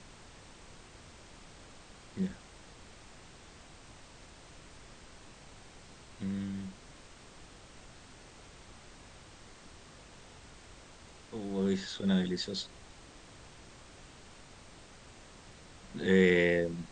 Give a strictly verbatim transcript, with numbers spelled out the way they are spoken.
Ya. Mm. Uy, suena delicioso. Eh,